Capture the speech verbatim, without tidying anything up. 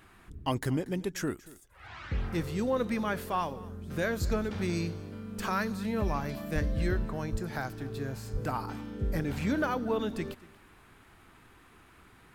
on Commitment to Truth. If you want to be my follower, there's going to be times in your life that you're going to have to just die. And if you're not willing to